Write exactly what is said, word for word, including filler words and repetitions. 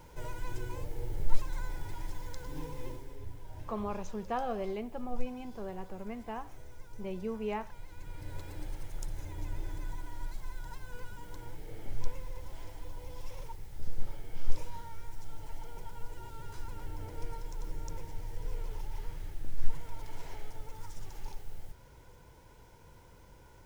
Como resultado del lento movimiento de la tormenta de lluvia,